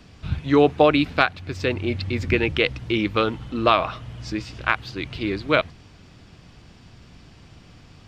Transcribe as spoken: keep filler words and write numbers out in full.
your body fat percentage is going to get even lower. So this is absolute key as well.